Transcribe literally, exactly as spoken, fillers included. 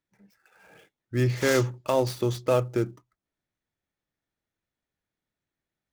We have also started